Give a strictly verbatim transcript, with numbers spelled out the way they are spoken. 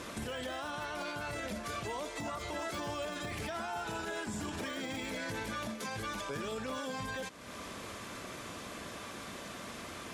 extrañar, poco a poco he dejado de sufrir, pero nunca